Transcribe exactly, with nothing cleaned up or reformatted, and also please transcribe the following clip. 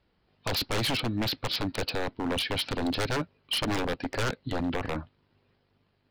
Els països amb més percentatge de població estrangera són el Vaticà i Andorra.